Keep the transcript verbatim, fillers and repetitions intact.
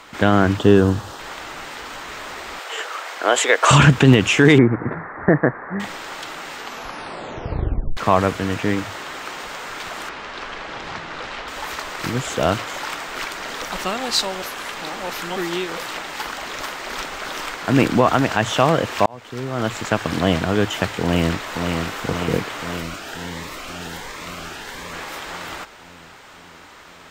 Done too. Unless you got caught up in the tree. Caught up in the tree. This sucks. I thought I saw it fall from over you. I mean, well, I mean, I saw it fall too, unless it's up on land. I'll go check the land, land, real quick. Land, land, land, land.